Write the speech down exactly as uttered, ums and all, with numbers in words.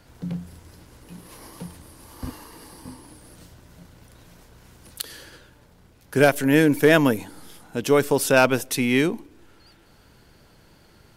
Good afternoon, family. A joyful Sabbath to you.